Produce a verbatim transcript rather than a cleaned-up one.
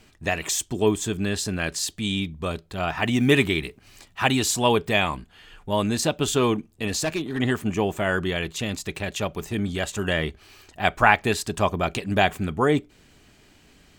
that explosiveness and that speed, but uh, how do you mitigate it? How do you slow it down? Well, in this episode, in a second, you're going to hear from Joel Farabee. I had a chance to catch up with him yesterday at practice to talk about getting back from the break.